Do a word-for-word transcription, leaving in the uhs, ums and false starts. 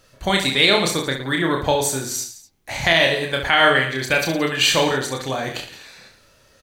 pointy. They almost look like Rita Repulsa's head in the Power Rangers. That's what women's shoulders look like.